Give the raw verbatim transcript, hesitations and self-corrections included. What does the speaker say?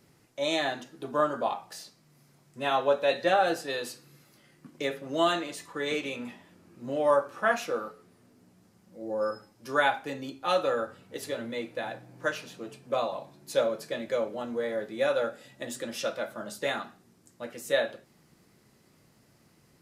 and the burner box. Now what that does is, if one is creating more pressure or draft than the other, it's going to make that pressure switch bellow. So it's going to go one way or the other, and it's going to shut that furnace down. Like I said,